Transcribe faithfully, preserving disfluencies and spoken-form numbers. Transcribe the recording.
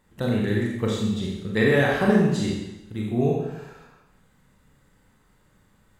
결단을 내릴 것인지, 내려야 하는지, 그리고